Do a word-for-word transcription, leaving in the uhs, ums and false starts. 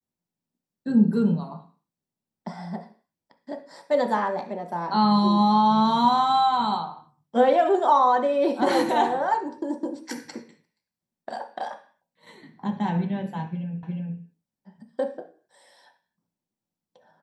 กึ่งกึ่งเหรอเป็นอาจารย์แหละเป็นอาจารย์อ๋ออืมเฮ้ยอย่าเพิ่งอ๋อดีเลยเกิน อาจารย์พี่นนท์อาจารย์พี่นนท์พี่นนท์